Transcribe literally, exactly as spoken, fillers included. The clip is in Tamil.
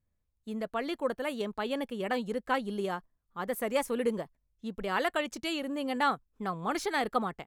இந்த பள்ளிக்கூடத்துல என் பையனுக்கு இடம் இருக்கா இல்லையா அத சரியா சொல்லிடுங்க. இப்படி அலைக்கழிச்சுட்டே இருந்தீங்கன்னா நான் மனுஷனா இருக்க மாட்டேன்.